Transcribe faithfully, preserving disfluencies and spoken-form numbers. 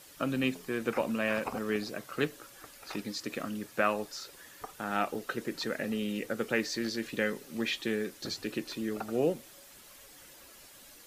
underneath the, the bottom layer there is a clip, so you can stick it on your belt uh, or clip it to any other places if you don't wish to, to stick it to your wall.